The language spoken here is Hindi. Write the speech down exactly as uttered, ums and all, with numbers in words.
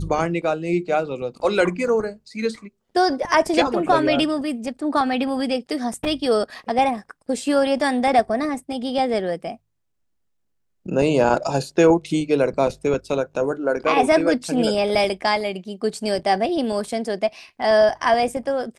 बाहर निकालने की क्या जरूरत, और लड़के रो रहे हैं सीरियसली। तो अच्छा, जब तुम कॉमेडी मूवी जब तुम कॉमेडी मूवी देखते हो हंसते क्यों? अगर खुशी हो रही है तो अंदर रखो ना, हंसने की क्या जरूरत है? नहीं यार, हंसते हो ठीक है, लड़का हंसते हुए अच्छा लगता है, बट लड़का ऐसा रोते हुए कुछ अच्छा नहीं नहीं है, लगता। लड़का लड़की कुछ नहीं होता भाई, इमोशंस होते हैं। अब वैसे तो